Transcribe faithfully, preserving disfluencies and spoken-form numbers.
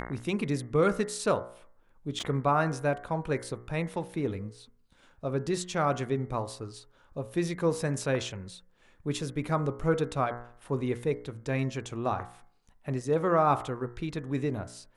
We think it is birth itself which combines that complex of painful feelings, of a discharge of impulses, of physical sensations, which has become the prototype for the effect of danger to life, and is ever after repeated within us